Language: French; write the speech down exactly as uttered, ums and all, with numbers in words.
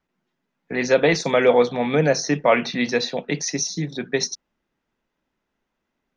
Les abeilles sont malheureusement menacées par l'utilisation excessive de pesticides.